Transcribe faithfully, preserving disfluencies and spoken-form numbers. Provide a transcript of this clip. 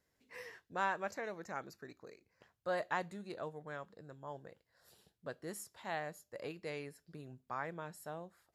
my, my turnover time is pretty quick, but I do get overwhelmed in the moment. But this past, the eight days being by myself,